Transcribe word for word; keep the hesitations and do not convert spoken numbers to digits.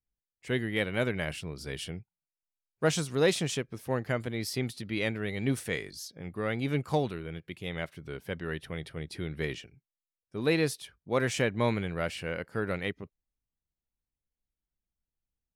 trigger yet another nationalization. Russia's relationship with foreign companies seems to be entering a new phase and growing even colder than it became after the February twenty twenty-two invasion. The latest watershed moment in Russia occurred on April